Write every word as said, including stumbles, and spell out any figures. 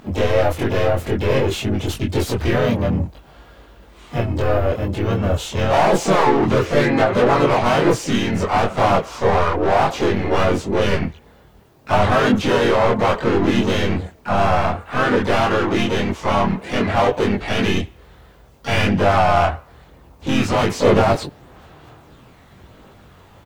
day after day after day, she would just be disappearing and and uh, and doing this. You know? Also, the thing that the one of the hardest scenes I thought for watching was when uh, her and Jerry Orbach are leaving, uh, her and her dad are leaving from him helping Penny, and uh, he's like, so that's